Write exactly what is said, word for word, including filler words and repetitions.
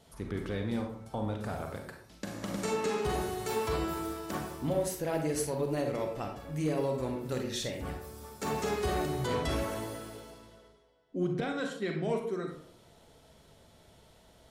Ti pripremio Omer Karabek. Most Radio Slobodna Evropa, dijalogom do rješenja. U današnjem mostu